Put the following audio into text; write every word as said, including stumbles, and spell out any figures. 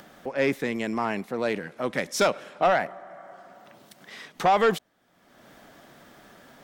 A thing in mind for later. Okay, so, all right. Proverbs